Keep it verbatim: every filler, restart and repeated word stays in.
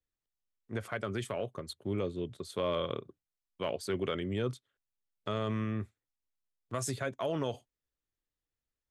Der Fight an sich war auch ganz cool, also das war, war auch sehr gut animiert. Ähm, was ich halt auch noch